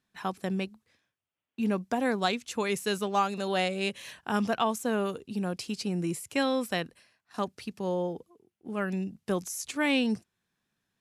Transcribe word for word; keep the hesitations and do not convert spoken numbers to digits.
help them make, you know, better life choices along the way, um, but also, you know, teaching these skills that help people learn, build strength.